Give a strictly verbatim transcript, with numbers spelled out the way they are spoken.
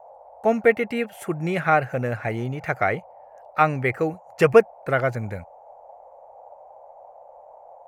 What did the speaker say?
Competitive सुतनि हार होनो हायैनि थाखाय आं बेखौ जोबोद रागा जोंदों!